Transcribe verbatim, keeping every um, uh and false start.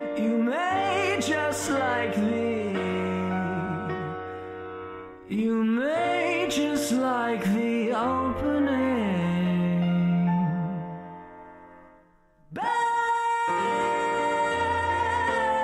You made just like thee. You made just like the opening. Bye.